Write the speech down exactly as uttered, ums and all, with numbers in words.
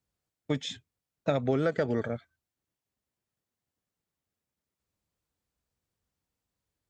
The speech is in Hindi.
कुछ आ, बोलना क्या बोल रहा?